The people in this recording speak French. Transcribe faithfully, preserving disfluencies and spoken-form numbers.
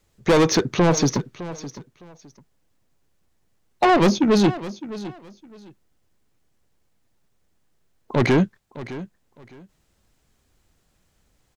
Plein d'assistant, plein d'assistant, plein d'assistant, plein d'assistant. Ah, vas-y, vas-y, vas-y, vas-y, vas-y, vas-y. Ok, ok, ok.